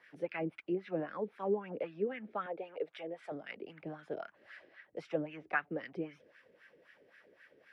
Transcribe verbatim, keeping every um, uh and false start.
against Israel following a U N finding of genocide in Gaza. Australia's government is